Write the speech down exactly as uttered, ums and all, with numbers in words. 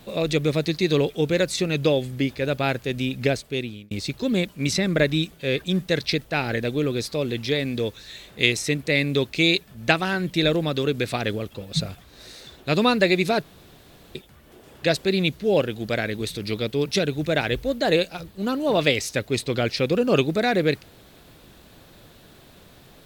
Oggi abbiamo fatto il titolo Operazione Dovbyk da parte di Gasperini. Siccome mi sembra di eh, intercettare da quello che sto leggendo e sentendo che davanti la Roma dovrebbe fare qualcosa, la domanda che vi faccio: Gasperini può recuperare questo giocatore? Cioè recuperare, può dare una nuova veste a questo calciatore? No, recuperare perché